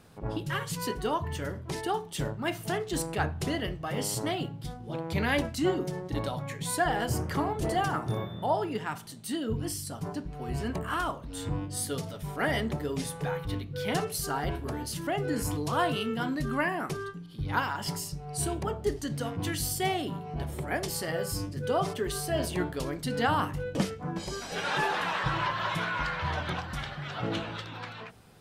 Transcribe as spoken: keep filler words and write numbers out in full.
He asks a doctor, "Doctor, my friend just got bitten by a snake. What can I do?" The doctor says, "Calm down. All you have to do is suck the poison out." So the friend goes back to the campsite where his friend is lying on the ground. He asks, "So what did the doctor say?" The friend says, "The doctor says you're going to die."